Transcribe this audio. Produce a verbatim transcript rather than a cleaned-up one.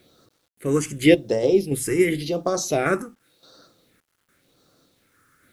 Falou acho que dia dez, não sei, a gente tinha passado.